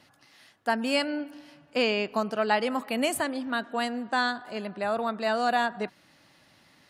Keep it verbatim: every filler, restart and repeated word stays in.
También eh, controlaremos que en esa misma cuenta el empleador o empleadora de